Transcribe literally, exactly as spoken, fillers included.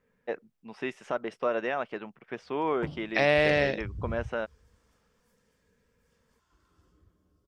É, não sei se você sabe a história dela, que é de um professor, que ele, É, ele começa.